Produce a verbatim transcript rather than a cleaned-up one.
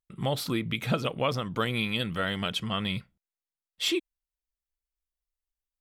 mostly because it wasn't bringing in very much money. She